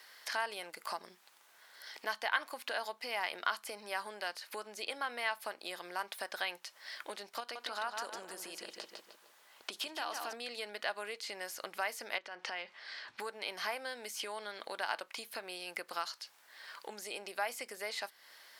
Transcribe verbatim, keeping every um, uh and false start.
Australien gekommen. Nach der Ankunft der Europäer im achtzehnten Jahrhundert wurden sie immer mehr von ihrem Land verdrängt und in Protektorate umgesiedelt. Die Kinder aus Familien mit Aborigines und weißem Elternteil wurden in Heime, Missionen oder Adoptivfamilien gebracht, um sie in die weiße Gesellschaft